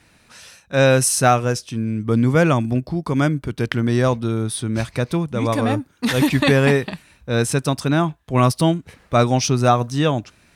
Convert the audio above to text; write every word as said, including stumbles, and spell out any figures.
Euh, ça reste une bonne nouvelle, un bon coup quand même, peut-être le meilleur de ce mercato, d'avoir oui, euh, récupéré euh, cet entraîneur. Pour l'instant, pas grand-chose à redire. En tout